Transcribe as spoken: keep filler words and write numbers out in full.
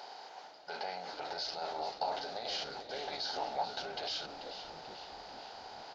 The length of this level of ordination varies from one tradition.